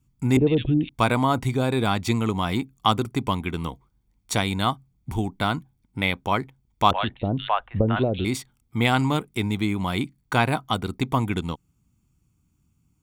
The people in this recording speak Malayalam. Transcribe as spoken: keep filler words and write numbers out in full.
നിരവധി പരമാധികാര രാജ്യങ്ങളുമായി അതിർത്തി പങ്കിടുന്നു. ചൈന, ഭൂട്ടാൻ, നേപ്പാൾ, പാകിസ്ഥാൻ, ബംഗ്ലാദേശ്, മ്യാൻമർ എന്നിവയുമായി കര അതിർത്തി പങ്കിടുന്നു.